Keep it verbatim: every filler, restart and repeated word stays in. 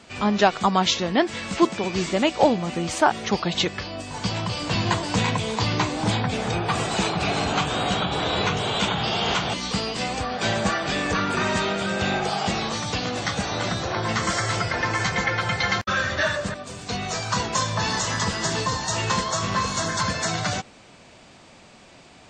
Ancak amaçlarının futbol izlemek olmadıysa çok açık.